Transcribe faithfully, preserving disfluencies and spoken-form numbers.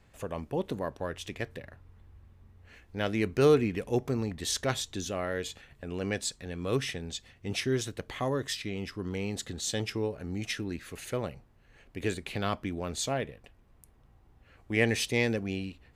effort on both of our parts to get there. Now, the ability to openly discuss desires and limits and emotions ensures that the power exchange remains consensual and mutually fulfilling, because it cannot be one-sided. We understand that we